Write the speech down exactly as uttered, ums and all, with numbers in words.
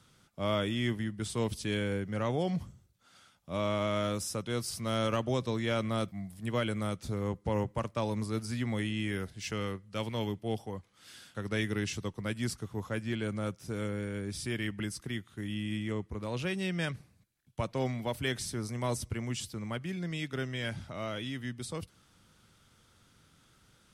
и в Ubisoft мировом. Соответственно, работал я над, в Невале над порталом Зедзима и еще давно в эпоху, когда игры еще только на дисках выходили, над серией Blitzkrieg и ее продолжениями. Потом во Flex занимался преимущественно мобильными играми и в Ubisoft.